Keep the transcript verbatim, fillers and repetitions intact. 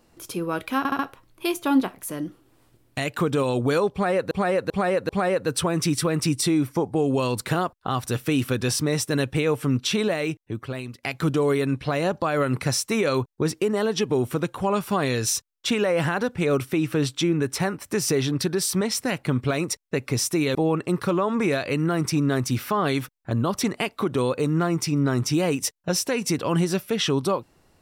to World Cup, here's John Jackson. Ecuador will play at the play at the play at the play at the twenty twenty-two Football World Cup after FIFA dismissed an appeal from Chile, who claimed Ecuadorian player Byron Castillo was ineligible for the qualifiers. Chile had appealed FIFA's June the tenth decision to dismiss their complaint that Castillo, born in Colombia in nineteen ninety-five and not in Ecuador in nineteen ninety-eight, as stated on his official doc.